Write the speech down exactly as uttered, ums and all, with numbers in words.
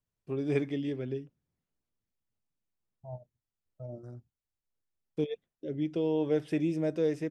थोड़ी देर के लिए भले ही। हाँ हाँ। तो ये- अभी तो वेब सीरीज में तो ऐसे